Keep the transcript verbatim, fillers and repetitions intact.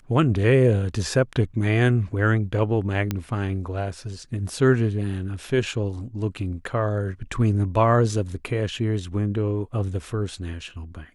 One day, a dyspeptic man wearing double magnifying glasses inserted an official-looking card between the bars of the cashier's window of the First National Bank.